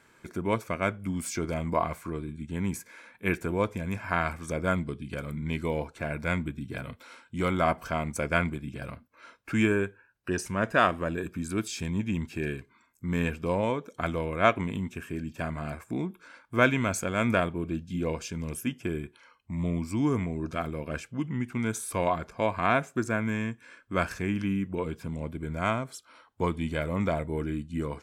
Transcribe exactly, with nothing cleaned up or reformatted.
ارتباط فقط دوست شدن با افراد دیگه نیست. ارتباط یعنی حرف زدن با دیگران، نگاه کردن به دیگران یا لبخند زدن به دیگران. توی قسمت اول اپیزود شنیدیم که مهرداد علی‌رغم این که خیلی کم حرف بود ولی مثلا درباره گیاهشناسی که موضوع مورد علاقش بود میتونه ساعتها حرف بزنه و خیلی با اعتماد به نفس با دیگران درباره گیاه